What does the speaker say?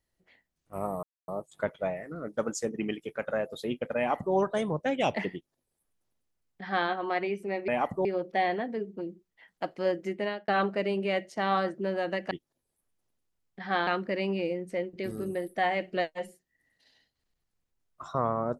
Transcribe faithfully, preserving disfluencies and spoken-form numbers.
हाँ हाँ, कट रहा है ना, डबल सैलरी मिलके कट रहा है तो सही कट रहा है। आपको ओवर टाइम होता है क्या आपके भी? हाँ, हमारे इसमें आपको भी होता है ना, बिल्कुल। अब जितना काम करेंगे अच्छा, और जितना ज्यादा काम, हाँ, काम करेंगे इंसेंटिव भी हम्म, मिलता है, प्लस। हाँ